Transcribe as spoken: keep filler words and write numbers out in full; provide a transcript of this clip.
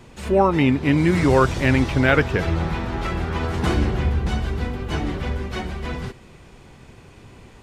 forming in New York and in Connecticut.